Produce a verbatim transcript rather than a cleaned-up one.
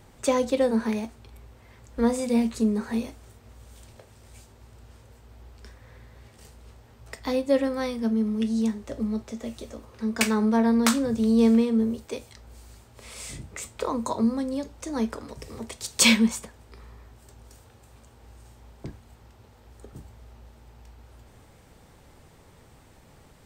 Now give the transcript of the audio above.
ちゃ飽きるの早い。マジで飽きんの早い。アイドル前髪もいいやんって思ってたけど、なんか南原の日の ディーエムエム 見てちょっとなんかあんま似合ってないかもと思って切っちゃいました。